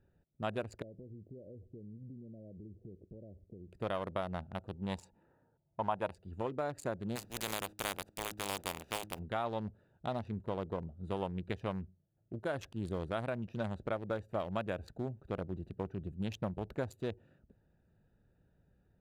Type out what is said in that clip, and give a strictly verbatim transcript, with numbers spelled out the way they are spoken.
Maďarská opozícia ešte nikdy nemala bližšie k porážke Viktora Orbána ako dnes. O maďarských voľbách sa dnes budeme rozprávať s politológom Zoltom Gálom a našim kolegom Zolom Mikešom. Ukážky zo zahraničného spravodajstva o Maďarsku, ktoré budete počuť v dnešnom podcaste,